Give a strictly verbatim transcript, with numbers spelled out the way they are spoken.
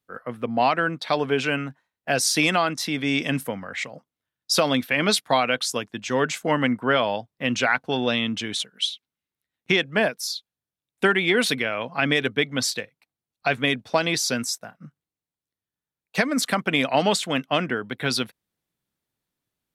of the modern television as seen on T V infomercial, selling famous products like the George Foreman grill and Jack LaLanne juicers. He admits, thirty years ago, I made a big mistake. I've made plenty since then. Kevin's company almost went under because of